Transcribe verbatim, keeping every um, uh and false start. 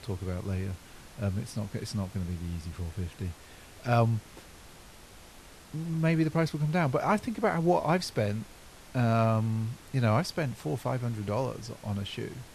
talk about later. Um, it's not it's not going to be the easy four fifty. Um, maybe the price will come down, but I think about what I've spent. Um, you know, I've spent four or five hundred dollars on a shoe,